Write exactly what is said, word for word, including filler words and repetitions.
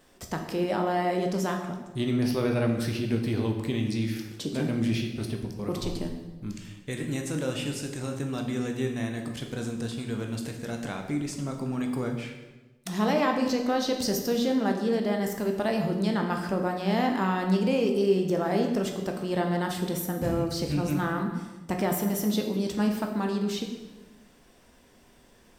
Taky, ale je to základ. Jinými slovy, teda musíš jít do té hloubky nejdřív, tak nemůžeš jít prostě po povrchu. Určitě. Hm. Je něco dalšího, co tyhle ty mladí lidi nejen jako při prezentačních dovednostech, která trápí, když s nima komunikuješ? Hele, já bych řekla, že přestože mladí lidé dneska vypadají hodně namachrovaně a někdy i dělají trošku takový ramena, všude jsem byl, všechno mm-hmm. znám, tak já si myslím, že uvnitř mají fakt malý duši.